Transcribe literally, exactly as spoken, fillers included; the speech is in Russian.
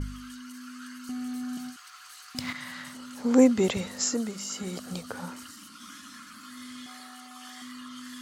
выбери собеседника